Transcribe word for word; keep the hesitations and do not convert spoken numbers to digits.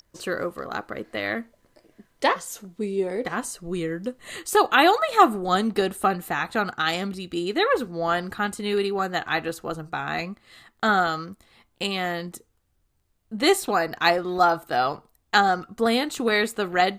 culture overlap right there. That's weird. That's weird. So I only have one good fun fact on IMDb. There was one continuity one that I just wasn't buying. Um, and this one I love, though. Um, Blanche wears the red